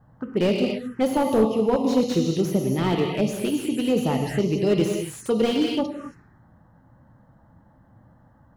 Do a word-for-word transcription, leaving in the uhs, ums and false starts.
Preto ressaltou que o objetivo do seminário é sensibilizar os servidores sobre a importância